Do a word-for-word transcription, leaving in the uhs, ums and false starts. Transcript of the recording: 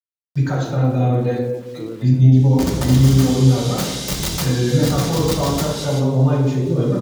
Birkaç tane daha öyle bildiğin gibi o bildiğin gibi oyunlar var. Eee, mesela Forest Alkakşar'da onay bir şekilde oynar.